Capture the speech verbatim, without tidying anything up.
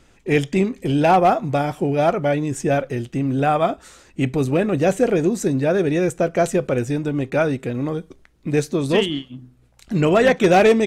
El Team Lava va a jugar, va a iniciar el Team Lava. Y pues bueno, ya se reducen, ya debería de estar casi apareciendo M K D I K en uno de, de estos dos. Sí. No vaya a quedar M